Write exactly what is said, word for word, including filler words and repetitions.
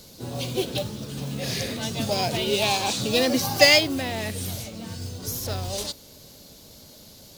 But yeah, you're gonna be famous. So